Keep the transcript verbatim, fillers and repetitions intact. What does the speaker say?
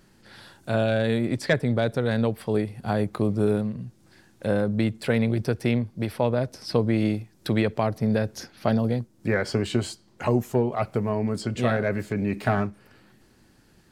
Uh, it's getting better, and hopefully I could um, uh, be training with the team before that, so be to be a part in that final game. Yeah, so it's just hopeful at the moment, so trying yeah. everything you can.